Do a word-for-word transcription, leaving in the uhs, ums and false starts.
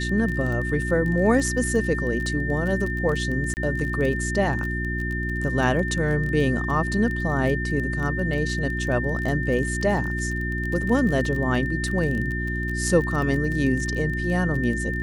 section above refer more specifically to one of the portions of the great staff, the latter term being often applied to the combination of treble and bass staffs, with one ledger line between, so commonly used in piano music.